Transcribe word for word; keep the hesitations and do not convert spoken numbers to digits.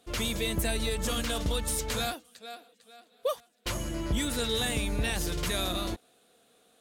Beef tell you join the Butcher's Club. Woo. Use a lame, that's a dub.